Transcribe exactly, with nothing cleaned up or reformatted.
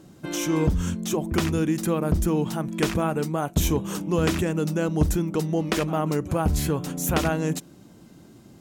조금 느리더라도 함께 발을 맞춰 너에게는 내 모든 건 몸과 맘을 바쳐 사랑을